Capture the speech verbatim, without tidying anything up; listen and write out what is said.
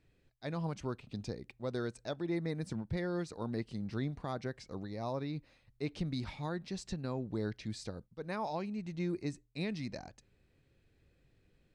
I know how much work it can take. Whether it's everyday maintenance and repairs or making dream projects a reality, it can be hard just to know where to start. But now all you need to do is Angie that.